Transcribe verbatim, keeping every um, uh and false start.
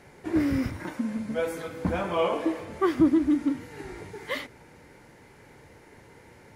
Messing with the demo.